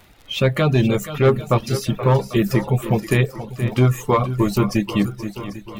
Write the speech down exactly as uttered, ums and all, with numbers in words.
Chacun des neuf clubs participants était confronté deux fois aux autres équipes.